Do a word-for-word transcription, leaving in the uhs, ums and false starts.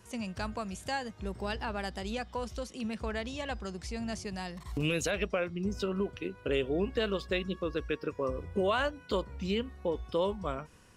en Campo Amistad, lo cual abarataría costos y mejoraría la producción nacional. Un mensaje para el ministro Luque: pregunte a los técnicos de Petroecuador cuánto tiempo toma